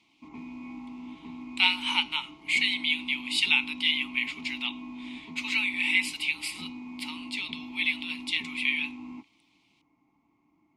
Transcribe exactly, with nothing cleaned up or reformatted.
丹·汉纳是一名纽西兰的电影美术指导，出生于黑斯廷斯，曾就读威灵顿建筑学院。